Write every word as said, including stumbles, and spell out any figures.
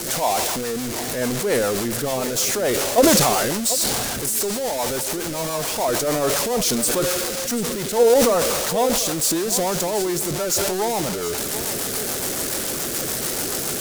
taught when and where we've gone astray. Other times, it's the law that's written on our heart, on our conscience. But truth be told, our consciences aren't always the best barometer.